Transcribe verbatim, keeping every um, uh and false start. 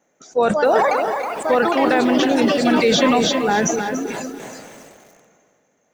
for the for two-dimensional implementation of class.